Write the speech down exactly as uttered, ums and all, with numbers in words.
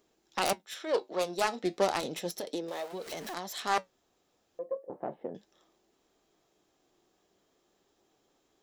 I am thrilled when young people are interested in my work and ask how the profession.